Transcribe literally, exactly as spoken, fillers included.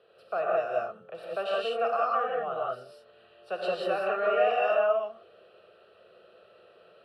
by them, especially the honored ones, such as Zechariah L.